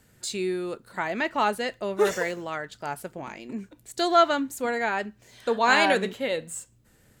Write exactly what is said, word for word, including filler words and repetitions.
to cry in my closet over a very large glass of wine. Still love them, swear to God. The wine um, or the kids?